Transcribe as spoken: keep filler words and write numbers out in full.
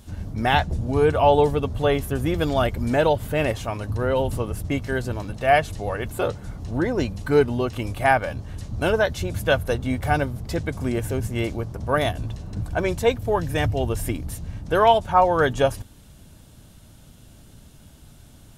matte wood all over the place. There's even like metal finish on the grills of the speakers and on the dashboard. It's a really good looking cabin. None of that cheap stuff that you kind of typically associate with the brand. I mean, take for example the seats. They're all power adjustable.